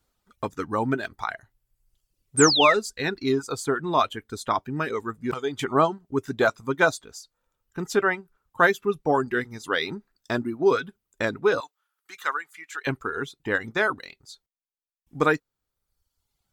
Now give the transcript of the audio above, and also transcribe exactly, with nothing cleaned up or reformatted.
of the Roman Empire. There was and is a certain logic to stopping my overview of ancient Rome with the death of Augustus, considering Christ was born during his reign, and we would, and will, be covering future emperors during their reigns. But I